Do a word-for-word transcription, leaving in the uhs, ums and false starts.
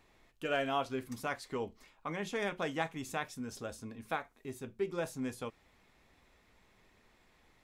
G'day, Nigel from Sax Cool. I'm going to show you how to play Yakety sax in this lesson. In fact, it's a big lesson this, so